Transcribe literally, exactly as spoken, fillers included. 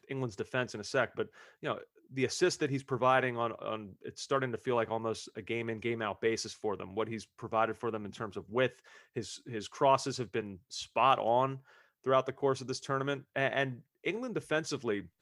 England's defense in a sec, but you know, the assist that he's providing on, on it's starting to feel like almost a game in, game out basis for them. What he's provided for them in terms of width, his, his crosses have been spot on throughout the course of this tournament. And, and England defensively,